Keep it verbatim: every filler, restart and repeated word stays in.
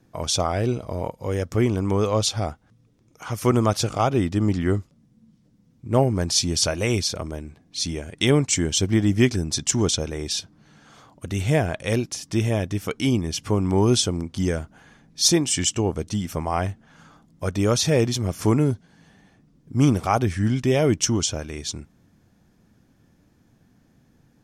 og sejle, og, og jeg på en eller anden måde også har, har fundet mig til rette i det miljø. Når man siger sejlads, og man siger eventyr, så bliver det i virkeligheden til tursejlads. Og det her, alt det her, det forenes på en måde, som giver sindssygt stor værdi for mig. Og det er også her, jeg ligesom har fundet min rette hylde, det er jo i tursejladsen.